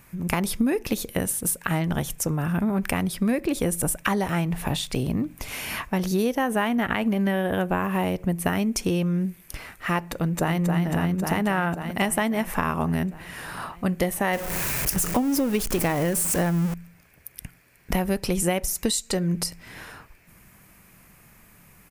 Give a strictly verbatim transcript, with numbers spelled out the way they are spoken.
gar nicht möglich ist, es allen recht zu machen und gar nicht möglich ist, dass alle einen verstehen, weil jeder seine eigene innere Wahrheit mit seinen Themen hat und sein, sein, sein, seiner, äh, seine Erfahrungen. Und deshalb es umso wichtiger ist, ähm, da wirklich selbstbestimmt